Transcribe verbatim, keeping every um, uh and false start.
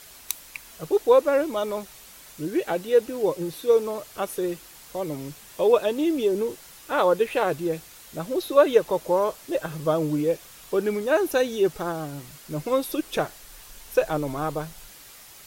Afufuo barima no rewe adeɛ bi wɔ nsuo no ase hɔnom. Ɔwɔ ani mmienu a ɔde hwɛ adeɛ. N'ahosuo yɛ kɔkɔɔ ne ahabanwuiɛ. Onim nyansa yie paa. Ne ho nso twa sɛ anomaa ba.